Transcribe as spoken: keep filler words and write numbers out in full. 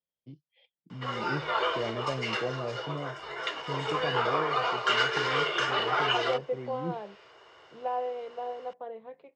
Y, y uff, qué vaina tan incómoda. Es como gente tan boba que se mete en esto, que no hacen Ya nada por sé vivir. cuál. La de la de la pareja que